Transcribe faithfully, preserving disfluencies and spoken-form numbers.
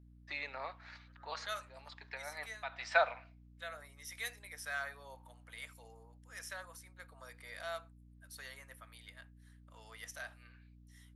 Sí, ¿no? Cosas, claro, digamos, que te hagan siquiera, empatizar. Claro, y ni siquiera tiene que ser algo complejo. Puede ser algo simple como de que, ah, soy alguien de familia, o ya está.